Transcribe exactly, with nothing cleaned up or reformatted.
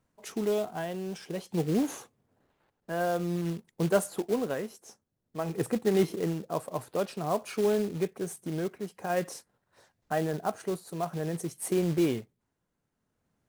Schule einen schlechten Ruf, ähm, und das zu Unrecht. Man, es gibt nämlich in, auf, auf deutschen Hauptschulen gibt es die Möglichkeit, einen Abschluss zu machen, der nennt sich zehn b.